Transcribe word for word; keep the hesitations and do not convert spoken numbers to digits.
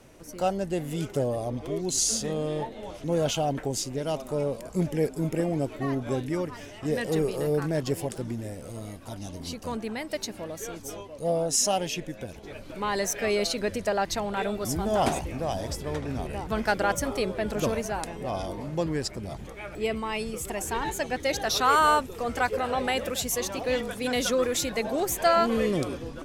Carne de vită am pus, noi așa am considerat că împre, împreună cu gălbiori e, merge, bine, merge foarte bine carnea de vită. Și condimente ce folosiți? Sare și piper. Mai ales că e și gătită la ceaun, are un gust da, fantastic. Da, extraordinar. Da. Vă încadrați în timp pentru da, jurizare? Da, bănuiesc că da. E mai stresant să gătești așa, contra cronometru și să știi că vine juriul și degustă? Nu.